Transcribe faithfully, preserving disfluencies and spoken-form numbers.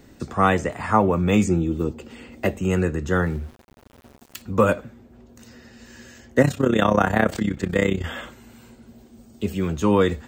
surprised at how amazing you look at the end of the journey. But that's really all I have for you today. If you enjoyed,